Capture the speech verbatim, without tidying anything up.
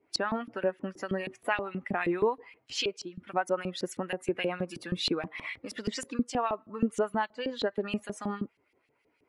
które funkcjonuje w całym kraju w sieci prowadzonej przez Fundację Dajemy Dzieciom Siłę. Więc przede wszystkim chciałabym zaznaczyć, że te miejsca są